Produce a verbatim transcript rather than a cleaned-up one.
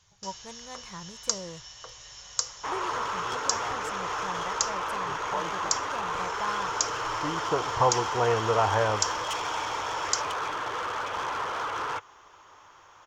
งกเงินเงินหาไม่เจอไม่มีโอกาสที่รักความสนุกความรักเราจริงคนเดียวก็ต้องยอมรับว่า decent public land that I have